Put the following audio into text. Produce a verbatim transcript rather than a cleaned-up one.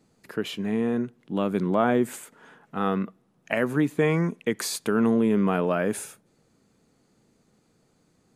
Christian Ann, love in life, um, everything externally in my life